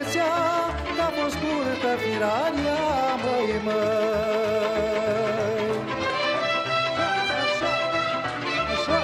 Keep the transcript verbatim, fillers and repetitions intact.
Ca-o scurtă firania, măi, măi.